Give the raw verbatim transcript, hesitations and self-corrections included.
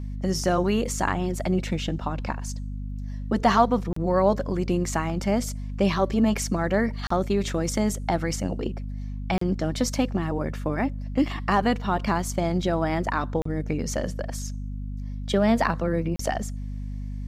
the Zoe Science and Nutrition Podcast. With the help of world-leading scientists, they help you make smarter, healthier choices every single week. And don't just take my word for it. Avid podcast fan Joanne's Apple review says this. Joanne's Apple review says,